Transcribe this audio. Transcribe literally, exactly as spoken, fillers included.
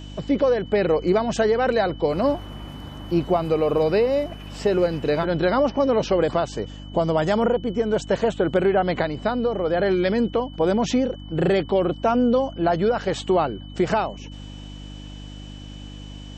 hocico del perro y vamos a llevarle al cono y cuando lo rodee se lo entregamos. Lo entregamos cuando lo sobrepase. Cuando vayamos repitiendo este gesto, el perro irá mecanizando, rodear el elemento, podemos ir recortando la ayuda gestual. Fijaos.